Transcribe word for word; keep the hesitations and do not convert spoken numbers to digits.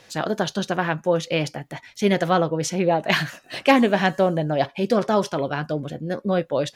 Otetaan tuosta vähän pois eestä, että se ei näytä valokuvissa hyvältä. Ja käänny vähän tonne, no ja hei tuolla taustalla on vähän tommoset, noi pois.